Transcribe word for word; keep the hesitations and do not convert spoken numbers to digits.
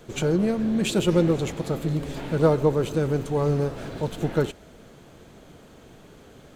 Ja myślę, że będą też potrafili reagować na ewentualne odpukać.